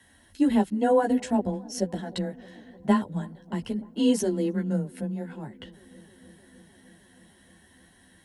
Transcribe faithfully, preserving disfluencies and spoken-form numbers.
"You have no other trouble," said the hunter. "That one I can easily remove from your heart."